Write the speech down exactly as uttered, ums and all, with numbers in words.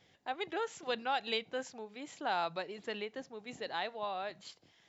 I mean those were not latest movies lah but it's the latest movies that I watched